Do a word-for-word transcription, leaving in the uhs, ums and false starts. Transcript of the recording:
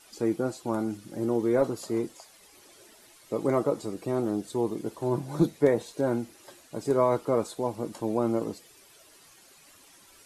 see this one and all the other sets, but when I got to the counter and saw that the corner was bashed in, I said, oh, I've got to swap it for one that was